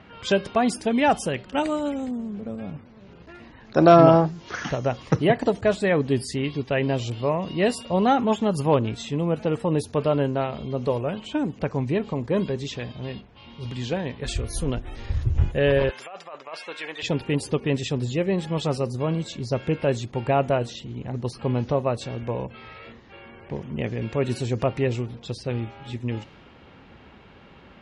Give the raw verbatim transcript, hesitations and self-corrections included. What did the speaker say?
Przed państwem Jacek. Brawo, brawo. Tada. No, tada. Jak to w każdej audycji tutaj na żywo jest, ona można dzwonić. Numer telefonu jest podany na, na dole. Trzeba taką wielką gębę dzisiaj, ale zbliżenie, ja się odsunę. E, dwa dwa dwa, sto dziewięćdziesiąt pięć, sto pięćdziesiąt dziewięć można zadzwonić i zapytać i pogadać i albo skomentować, albo bo, nie wiem, powiedzieć coś o papieżu, czasami dziwnie.